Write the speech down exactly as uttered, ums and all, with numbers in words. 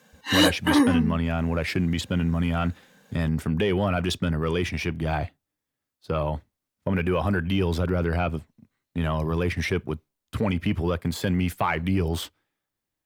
what I should be spending money on, what I shouldn't be spending money on. And from day one, I've just been a relationship guy. So if I'm going to do one hundred deals, I'd rather have, a, you know, a relationship with twenty people that can send me five deals